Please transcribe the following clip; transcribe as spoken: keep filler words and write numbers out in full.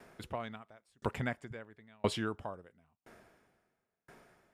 It's probably not that super connected to everything else. You're a part of it now.